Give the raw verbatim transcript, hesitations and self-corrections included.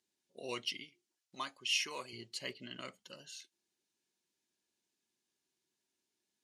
orgy, Mike was sure he had taken an overdose.